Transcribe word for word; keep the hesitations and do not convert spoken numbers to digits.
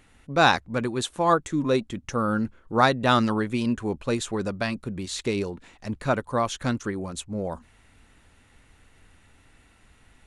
back, but it was far too late to turn, ride down the ravine to a place where the bank could be scaled, and cut across country once more.